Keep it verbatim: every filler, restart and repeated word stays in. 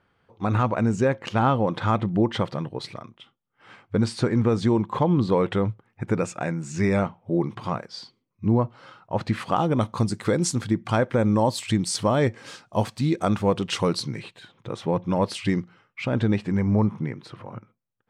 Man habe eine sehr klare und harte Botschaft an Russland. Wenn es zur Invasion kommen sollte, hätte das einen sehr hohen Preis. Nur auf die Frage nach Konsequenzen für die Pipeline Nord Stream zwei, auf die antwortet Scholz nicht. Das Wort Nord Stream scheint er nicht in den Mund nehmen zu wollen.